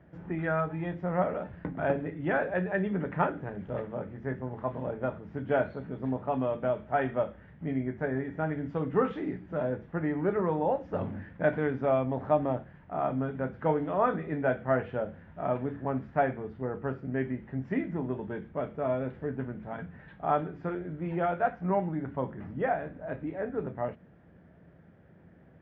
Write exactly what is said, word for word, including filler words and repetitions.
the uh, the Yetzer Hara, and yeah, and, and even the content of like you say from Melchama Leivach suggests that there's a Melchama about Taiva, meaning it's a, it's not even so drushy. It's uh, it's pretty literal also mm-hmm. that there's a Melchama um, that's going on in that parsha uh, with one's Taivos, where a person maybe concedes a little bit, but uh, that's for a different time. Um, so the uh, that's normally the focus. Yet at the end of the parsha.